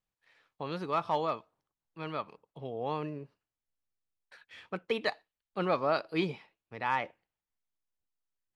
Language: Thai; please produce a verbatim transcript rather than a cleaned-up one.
ผมรู้สึกว่าเขาแบบมันแบบโอ้โหมันมันติดอะมันแบบว่าเอ้ยไม่ได้